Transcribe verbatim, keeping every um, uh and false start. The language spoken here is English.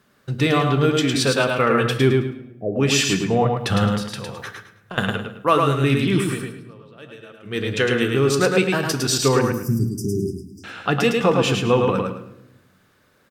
Dion DiMucci said after our interview, I wish we'd more time to talk. And rather than leave you feeling as low as I did after meeting Jerry Lee Lewis, let me add to the story. I did publish a blog,